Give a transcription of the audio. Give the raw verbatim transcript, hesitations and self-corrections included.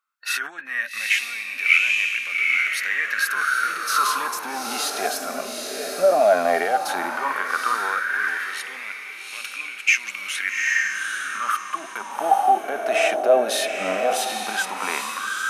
Сегодня ночное недержание при подобных обстоятельствах видится следствием естественным. Нормальная реакция ребенка, которого, вырвав из дома, воткнули в чуждую среду. Но в ту эпоху это считалось мерзким преступлением.